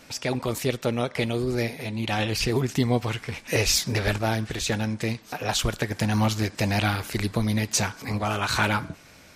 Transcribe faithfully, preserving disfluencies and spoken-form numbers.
Es que a un concierto no, que no dude en ir a ese último, porque es de verdad impresionante la suerte que tenemos de tener a Filippo Mineccia en Guadalajara.